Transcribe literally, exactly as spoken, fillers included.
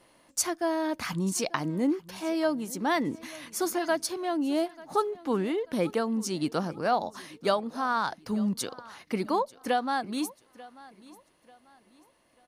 차가 다니지 않는 폐역이지만 소설가 최명희의 혼불 배경지이기도 하고요. 영화 동주, 그리고 드라마 미스